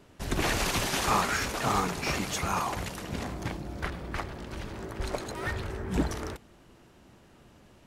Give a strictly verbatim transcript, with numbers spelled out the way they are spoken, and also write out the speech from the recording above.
Až dan šiclau.